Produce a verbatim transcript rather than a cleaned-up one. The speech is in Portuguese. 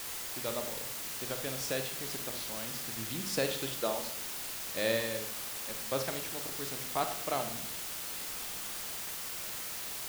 cuidar da bola. Teve apenas sete interceptações, teve vinte e sete touchdowns. É, é basicamente uma proporção de quatro para um.